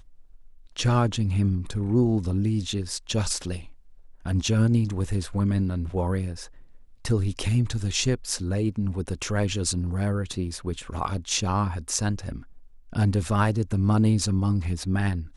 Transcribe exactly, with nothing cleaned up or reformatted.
charging him to rule the lieges justly, and journeyed with his women and warriors till he came to the ships laden with the treasures and rarities which Ra'ad Shah had sent him, and divided the monies among his men,